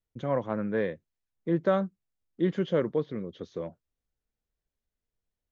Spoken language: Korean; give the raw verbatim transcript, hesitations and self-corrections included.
신청하러 가는데 일단 일 초 차이로 버스를 놓쳤어.